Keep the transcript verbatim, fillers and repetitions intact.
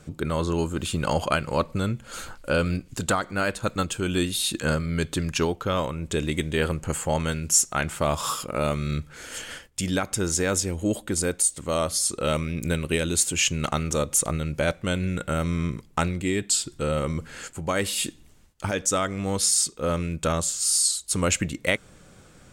Genauso würde ich ihn auch einordnen. Ähm, The Dark Knight hat natürlich ähm, mit dem Joker und der legendären Performance einfach ähm, die Latte sehr, sehr hoch gesetzt, was ähm, einen realistischen Ansatz an den Batman ähm, angeht. Ähm, wobei ich halt sagen muss, ähm, dass zum Beispiel die Act